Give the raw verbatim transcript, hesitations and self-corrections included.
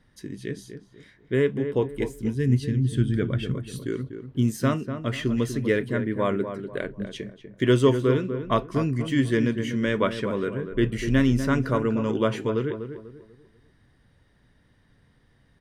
bahsedeceğiz. Ve bu podcast'imize Nietzsche'nin bir sözüyle başlamak istiyorum. İnsan aşılması gereken bir varlıktır der Nietzsche. Filozofların aklın gücü üzerine düşünmeye başlamaları ve düşünen insan kavramına ulaşmaları